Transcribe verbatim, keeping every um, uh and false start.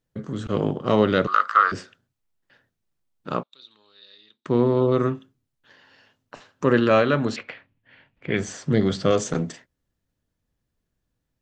Me puso a volar la cabeza. Ah, pues me voy a ir por, por el lado de la música, que es, me gusta bastante.